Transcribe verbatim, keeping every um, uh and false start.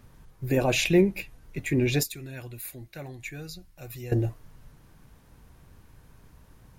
Vera Schlink est une gestionnaire de fonds talentueuse à Vienne.